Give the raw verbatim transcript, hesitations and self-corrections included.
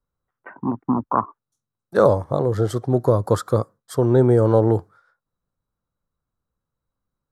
mut mukaan. Joo, halusin sut mukaan, koska sun nimi on ollut